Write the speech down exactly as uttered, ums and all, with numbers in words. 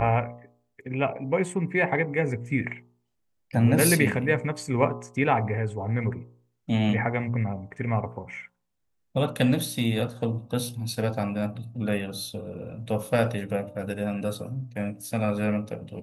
آه لا، البايثون فيها حاجات جاهزه كتير، كان وده اللي نفسي. بيخليها في نفس الوقت تقيله على الجهاز وعلى الميموري. دي مم. حاجه ممكن كتير ما يعرفهاش. غلط، كان نفسي أدخل قسم حسابات عندنا في الكلية، بس آه، متوفقتش بقى في إعدادي هندسة، كانت سنة زي ما أنت بتقول.